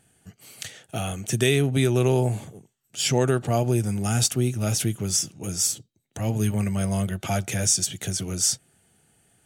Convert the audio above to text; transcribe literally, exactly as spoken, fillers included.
Um, today will be a little shorter probably than last week. Last week was was probably one of my longer podcasts just because it was